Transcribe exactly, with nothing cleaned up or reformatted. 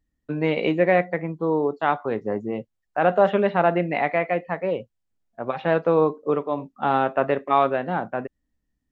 মানে এই জায়গায় একটা কিন্তু চাপ হয়ে যায় যে তারা তো আসলে সারাদিন একা একাই থাকে, বাসায় তো ওরকম আহ তাদের পাওয়া যায় না, তাদের